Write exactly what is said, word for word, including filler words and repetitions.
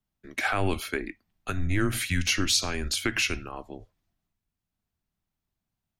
and Caliphate, a near-future science fiction novel.